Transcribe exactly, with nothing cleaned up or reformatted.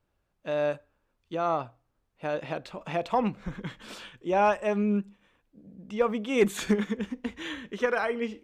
Äh, ja, Herr Herr To Herr Tom. Ja, ähm, ja, wie geht's? Ich hätte eigentlich